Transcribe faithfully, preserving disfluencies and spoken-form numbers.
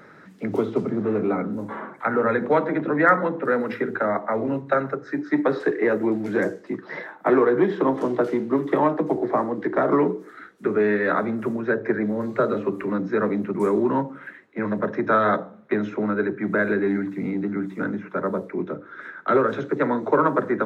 in questo periodo dell'anno. Allora, le quote che troviamo, troviamo circa a uno virgola ottanta Tsitsipas e a due Musetti. Allora, i due sono affrontati l'ultima volta poco fa a Monte Carlo, dove ha vinto Musetti in rimonta, da sotto uno a zero ha vinto due a uno, in una partita penso una delle più belle degli ultimi, degli ultimi anni su terra battuta. Allora, ci aspettiamo ancora una partita